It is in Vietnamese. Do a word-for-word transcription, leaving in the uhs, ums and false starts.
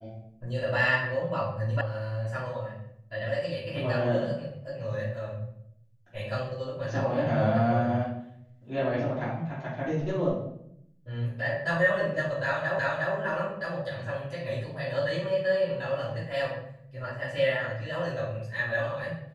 Hình như là ba hay bốn vòng, hình như ba ờ, xong luôn rồi. Tại đợt đấy cái gì cái Nhưng hẹn cân của tôi mà nó ít người á. Ờ, hẹn cân của tôi lúc mà xong đấu rồi á nó nó ít người. hả, game này xong rồi thắng thắng thắng thắng liên tiếp luôn. Ừ, để đâu phải đấu liên đâu, cùng tao đấu tao đấu lâu lắm, đấu một trận xong chắc nghỉ cũng phải nửa tiếng mới tới đấu lần tiếp theo, kiểu họ xe xe ra rồi chứ đấu liên tục ai mà đấu nổi.